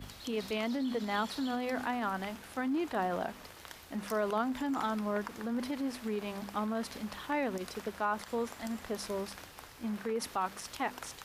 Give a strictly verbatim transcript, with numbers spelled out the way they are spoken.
He abandoned the now familiar Ionic for a new dialect, and for a long time onward limited his reading almost entirely to the Gospels and Epistles in Griesbach's text.